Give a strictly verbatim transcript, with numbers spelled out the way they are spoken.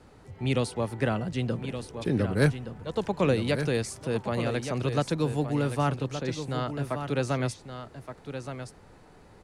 Mirosław Grala. Dzień dobry. Mirosław Dzień dobry. Grala. Dzień dobry. No to po kolei, jak to jest, no to Pani kolei, Aleksandro? Dlaczego w ogóle warto przejść na e-fakturę zamiast...